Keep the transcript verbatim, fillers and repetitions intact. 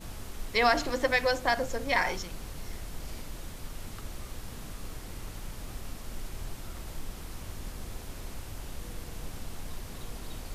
Eu acho que você vai gostar da sua viagem.